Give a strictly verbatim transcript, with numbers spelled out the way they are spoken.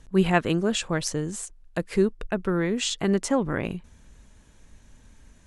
We have English horses, a coupe, a barouche, and a tilbury.